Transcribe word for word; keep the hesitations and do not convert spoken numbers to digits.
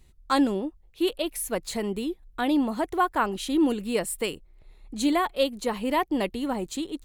अनु ही एक स्वच्छंदी आणि महत्त्वाकांक्षी मुलगी असते, जिला एक जाहिरात नटी व्हायची इच्छा असते.